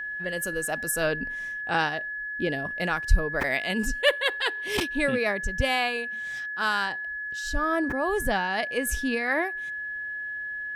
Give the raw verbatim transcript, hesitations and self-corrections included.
minutes of this episode, uh, you know, in October. And here we are today. Uh, Sean Rosa is here.